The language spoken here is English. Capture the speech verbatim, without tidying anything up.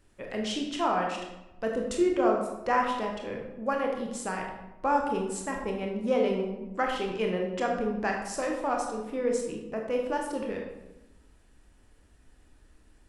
and she charged, but the two dogs dashed at her, one at each side, barking, snapping and yelling, rushing in and jumping back so fast and furiously that they flustered her.